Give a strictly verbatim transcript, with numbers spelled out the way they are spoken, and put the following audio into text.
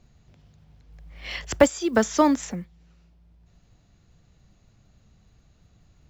спасибо солнце